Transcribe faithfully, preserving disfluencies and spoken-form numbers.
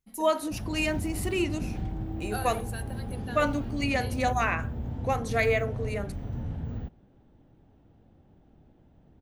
todos os clientes inseridos. E ah, quando, então, quando o cliente ia lá, quando já era um cliente